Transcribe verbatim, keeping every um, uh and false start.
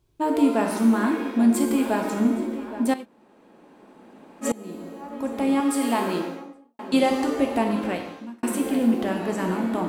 दैबाज्रुमा मोनसे दैबाज्रुम जाय कोट्टायाम जिल्लानि इरात्तुपेट्टानिफ्राय माखासे किल'मिटार गोजानाव दं।